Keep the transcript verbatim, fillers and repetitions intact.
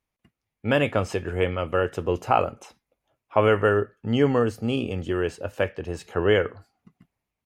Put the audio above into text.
Many consider him a veritable talent; however, numerous knee injuries affected his career.